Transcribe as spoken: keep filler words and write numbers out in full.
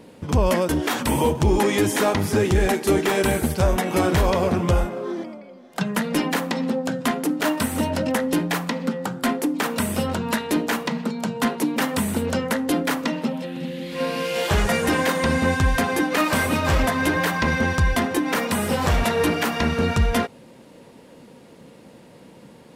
با بوی سبزه تو گرفتم قرار من.